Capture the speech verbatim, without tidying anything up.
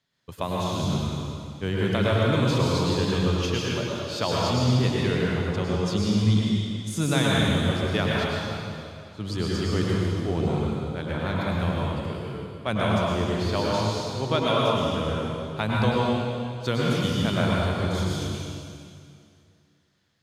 的方式，有一个大家不那么熟悉的叫做 chiplet 小晶片，第二个叫做晶粒，四奈米呢是量产，是不是有机会突破呢？在两岸看到一个半导体业的消息，不过半导体的寒冬整体看来好像会持续。